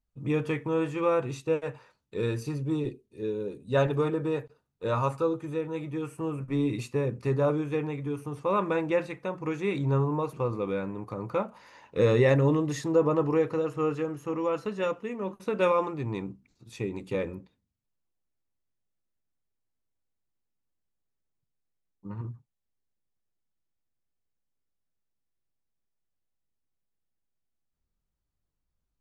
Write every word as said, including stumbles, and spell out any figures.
biyoteknoloji var. İşte e, siz bir e, yani böyle bir e, hastalık üzerine gidiyorsunuz, bir işte tedavi üzerine gidiyorsunuz falan. Ben gerçekten projeyi inanılmaz fazla beğendim kanka. E, yani onun dışında bana buraya kadar soracağım bir soru varsa cevaplayayım, yoksa devamını dinleyeyim şeyin, hikayenin. Hı hı.